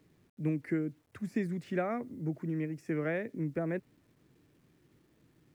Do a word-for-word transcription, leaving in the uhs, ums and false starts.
Donc, euh, tous ces outils-là, beaucoup numériques, c'est vrai, nous permettent